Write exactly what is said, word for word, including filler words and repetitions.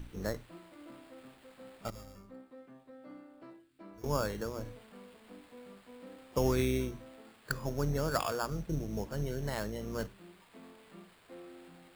Đấy. Ờ. Đúng rồi, đúng rồi. Tôi, tôi không có nhớ rõ lắm cái mùa một nó như thế nào nha, nhưng mà